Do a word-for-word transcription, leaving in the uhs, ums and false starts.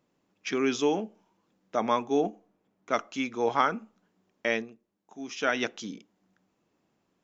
Chorizo, Tamago Kake Gohan and Kushiyaki